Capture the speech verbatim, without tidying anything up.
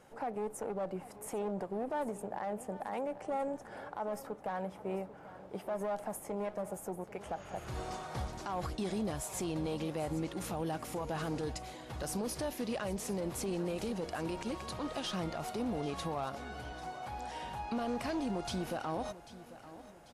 Geht so über die Zehen drüber, die sind einzeln eingeklemmt, aber es tut gar nicht weh. Ich war sehr fasziniert, dass es so gut geklappt hat. Auch Irinas Zehennägel werden mit U V-Lack vorbehandelt. Das Muster für die einzelnen Zehennägel wird angeklickt und erscheint auf dem Monitor. Man kann die Motive auch